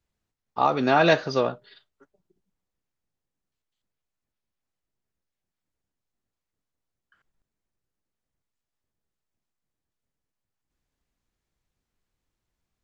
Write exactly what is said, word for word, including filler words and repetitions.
Abi ne alakası var?